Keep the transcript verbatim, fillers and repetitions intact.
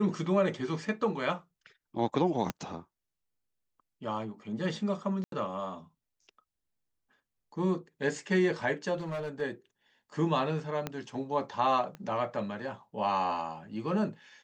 그럼 그동안에 계속 샜던 거야? 어, 그런 것 같아. 야, 이거 굉장히 심각한 문제다. 그 에스케이에 가입자도 많은데 그 많은 사람들 정보가 다 나갔단 말이야. 와, 이거는